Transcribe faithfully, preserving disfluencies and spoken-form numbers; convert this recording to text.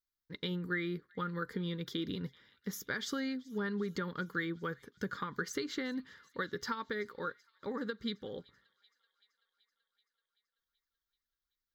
angry when we're communicating, especially when we don't agree with the conversation or the topic or or the people.